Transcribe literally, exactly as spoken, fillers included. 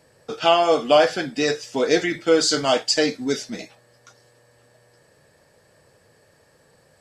The power of life and death for every person I take with me.